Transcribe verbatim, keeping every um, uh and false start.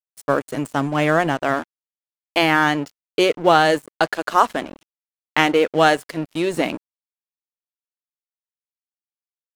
experts in some way or another. And it was a cacophony and it was confusing.